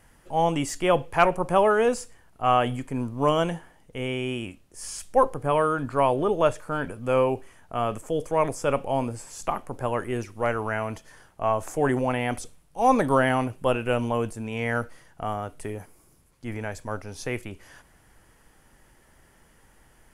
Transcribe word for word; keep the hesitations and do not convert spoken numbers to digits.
on the scale paddle propeller is, uh, you can run a sport propeller and draw a little less current, though uh, the full throttle setup on the stock propeller is right around uh, forty-one amps on the ground, but it unloads in the air uh, to give you a nice margin of safety.